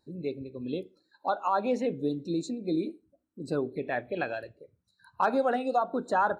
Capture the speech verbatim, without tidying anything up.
देखने को मिले और आगे से वेंटिलेशन के लिए झरोखे टाइप के लगा रखे। आगे बढ़ेंगे तो आपको चार